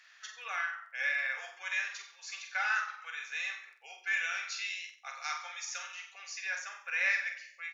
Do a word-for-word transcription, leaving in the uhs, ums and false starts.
particular, é, ou perante o sindicato, por exemplo, ou perante a, a comissão de conciliação prévia que foi